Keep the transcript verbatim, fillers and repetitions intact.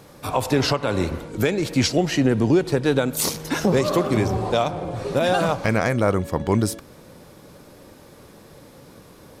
auf den Schotter legen. Wenn ich die Stromschiene berührt hätte, dann wäre ich tot gewesen. Ja. Ja, ja, ja. Eine Einladung vom Bundes